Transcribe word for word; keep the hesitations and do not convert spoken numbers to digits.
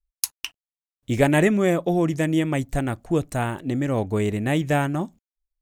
Igana rĩmwe ũhũrithanie maita na kuota nĩ mĩrongo ĩrĩ na ithano.